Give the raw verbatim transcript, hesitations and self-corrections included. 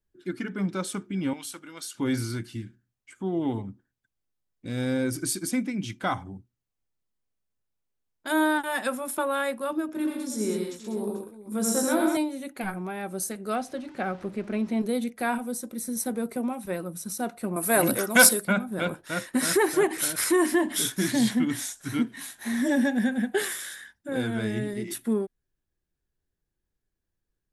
Eu queria perguntar a sua opinião sobre umas coisas aqui. Tipo, é, c- você entende de carro? Ah, eu vou falar igual meu primo dizia, tipo, você não entende de carro, mas você gosta de carro, porque para entender de carro você precisa saber o que é uma vela. Você sabe o que é uma vela? Eu não sei o que é uma vela. Justo. É, É, velho. tipo,